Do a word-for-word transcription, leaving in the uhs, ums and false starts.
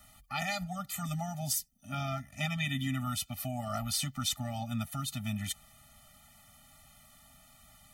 I have worked for the Marvel's uh, animated universe before. I was Super Skrull in the first Avengers.